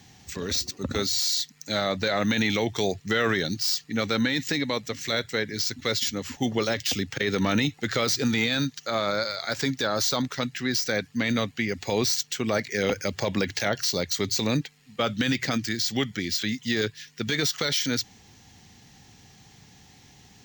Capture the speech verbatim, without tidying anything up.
first, because uh, there are many local variants. You know, the main thing about the flat rate is the question of who will actually pay the money, because in the end, uh, I think there are some countries that may not be opposed to like a, a public tax, like Switzerland, but many countries would be. So you, the biggest question is